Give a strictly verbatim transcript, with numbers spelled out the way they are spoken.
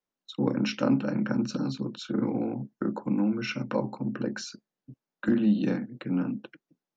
So entstand ein ganzer sozio-ökonomischer Baukomplex, Gülliye genannt.